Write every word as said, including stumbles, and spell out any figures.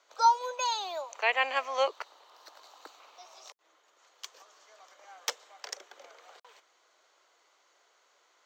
Go down. Go down and have a look.